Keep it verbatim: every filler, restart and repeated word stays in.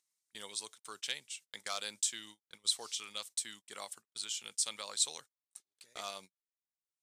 you know, was looking for a change and got into and was fortunate enough to get offered a position at Sun Valley Solar. Okay. Um,